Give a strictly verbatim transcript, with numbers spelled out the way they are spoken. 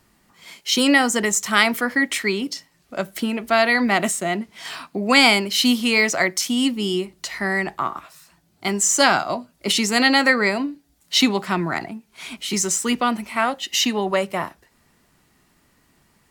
She knows that it's time for her treat of peanut butter medicine when she hears our T V turn off. And so, if she's in another room, she will come running. If she's asleep on the couch, she will wake up.